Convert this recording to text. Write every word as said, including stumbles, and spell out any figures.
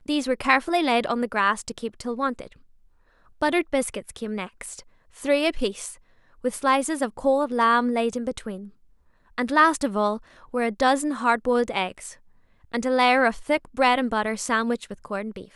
These were carefully laid on the grass to keep till wanted. Buttered biscuits came next, three apiece, with slices of cold lamb laid in between. And last of all were a dozen hard-boiled eggs, and a layer of thick bread and butter sandwiched with corned beef.